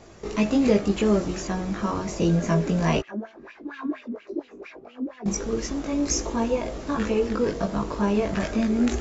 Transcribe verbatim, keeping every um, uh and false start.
I think the teacher will be somehow saying something like, in school sometimes quiet, not very good about quiet, but then